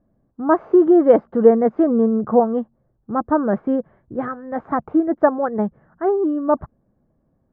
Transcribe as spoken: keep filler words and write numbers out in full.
ꯃꯁꯤꯒꯤ ꯔꯦꯁꯇꯨꯔꯦꯟꯠ ꯑꯁꯤ ꯅꯤꯟ ꯈꯣꯡꯏ꯫ ꯃꯐꯝ ꯑꯁꯤ ꯌꯥꯝꯅ ꯁꯥꯊꯤꯅ ꯆꯃꯣꯠꯅꯩ꯫ ꯑꯩ ꯃꯐꯝ